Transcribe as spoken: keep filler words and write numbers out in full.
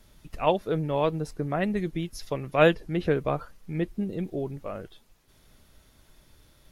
liegt auf im Norden des Gemeindegebiets von Wald-Michelbach mitten im Odenwald.